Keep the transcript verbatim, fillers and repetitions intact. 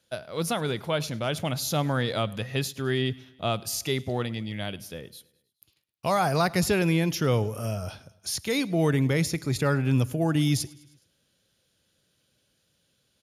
uh, well, it's not really a question, but I just want a summary of the history of skateboarding in the United States. All right. Like I said in the intro, uh, skateboarding basically started in the forties.